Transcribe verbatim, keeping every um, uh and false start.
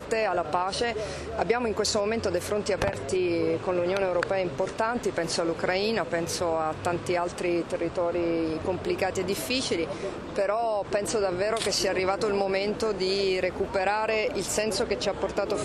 alla pace. Abbiamo in questo momento dei fronti aperti con l'Unione Europea importanti, penso all'Ucraina, penso a tanti altri territori complicati e difficili, però penso davvero che sia arrivato il momento di recuperare il senso che ci ha portato